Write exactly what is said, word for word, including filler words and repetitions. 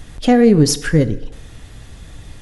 Carrie was pretty.